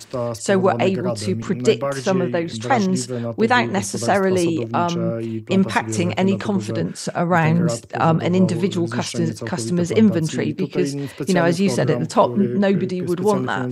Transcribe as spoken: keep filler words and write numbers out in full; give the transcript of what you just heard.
So we're able to predict some of those trends without necessarily um, impacting any confidence around um, an individual customer's, customer's inventory, because, you know, as you said at the top, nobody would want that.